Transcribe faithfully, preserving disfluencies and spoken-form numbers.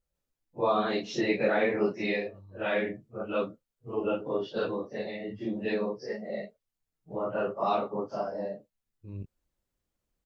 वहाँ एक से एक राइड होती है। राइड मतलब रोलर कोस्टर होते हैं, झूले होते हैं, वाटर पार्क होता है। हम्म,